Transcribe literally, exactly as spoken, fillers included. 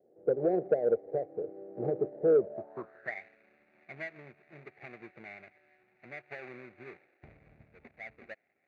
that wants out of pressure and has a courage to speak facts. And that means independent economics. And that's why we need you.